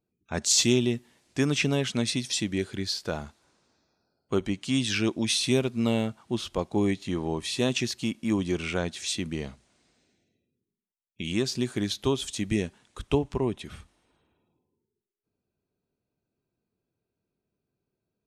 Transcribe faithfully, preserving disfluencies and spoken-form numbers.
Отселе ты начинаешь носить в себе Христа. Попекись же усердно успокоить его всячески и удержать в себе. Если Христос в тебе, кто против?